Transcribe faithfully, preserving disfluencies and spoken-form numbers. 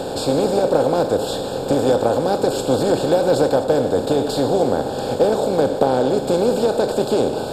Συνή διαπραγμάτευση, τη διαπραγμάτευση του δύο χιλιάδες δεκαπέντε και εξηγούμε, έχουμε πάλι την ίδια τακτική.